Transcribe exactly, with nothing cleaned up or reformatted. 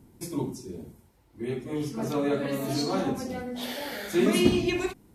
Інструкція. Я б вам сказав, як вона називається. Це